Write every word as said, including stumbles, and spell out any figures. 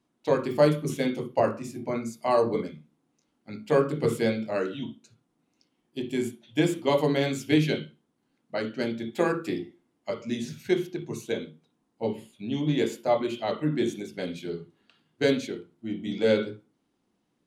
thirty-five percent of participants are women, and thirty percent are youth. It is this government's vision, by twenty thirty, at least fifty percent of newly established agribusiness venture, venture will be led